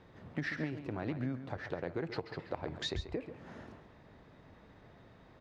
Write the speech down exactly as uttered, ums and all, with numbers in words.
Düşme ihtimali büyük taşlara göre çok çok daha yüksektir.